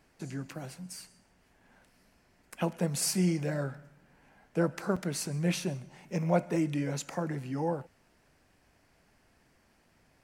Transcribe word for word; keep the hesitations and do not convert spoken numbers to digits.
of your presence. Help them see their, their purpose and mission in what they do as part of your